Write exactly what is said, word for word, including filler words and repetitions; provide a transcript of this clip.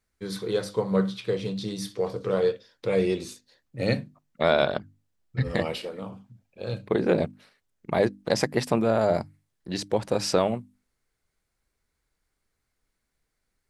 e, os- e as commodities que a gente exporta para para eles, né? É, Não acha, não? É. pois é. Mas essa questão da de exportação